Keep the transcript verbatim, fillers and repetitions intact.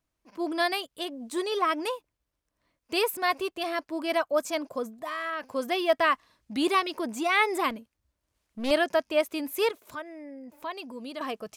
पुग्न नै एक जुनी लाग्ने? त्यसमाथि त्यहाँ पुगेर ओछ्यान खोज्दाखोज्दै यता बिरामीको ज्यान जाने! मेरो त त्यस दिन शिर फनफनी घुमिरहेको थियो।